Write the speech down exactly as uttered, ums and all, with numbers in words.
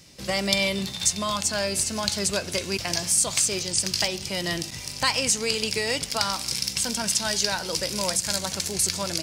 Them in, tomatoes, tomatoes work with it, really, and a sausage and some bacon, and that is really good, but sometimes tires you out a little bit more. It's kind of like a false economy.